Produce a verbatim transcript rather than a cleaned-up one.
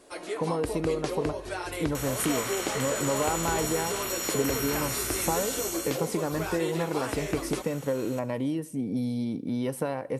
¿cómo decirlo de una forma inofensiva? No, no va más allá de lo que uno sabe. Es básicamente una relación que existe entre la nariz y, y, y esa,